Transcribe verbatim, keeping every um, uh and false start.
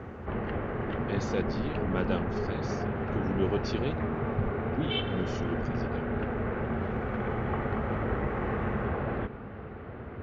Est-ce à dire, Madame Fraysse, que vous le retirez? Oui, Monsieur le Président.